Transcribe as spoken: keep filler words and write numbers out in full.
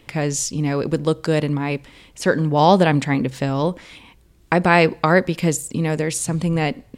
because, you know, it would look good in my certain wall that I'm trying to fill. I buy art because, you know, there's something that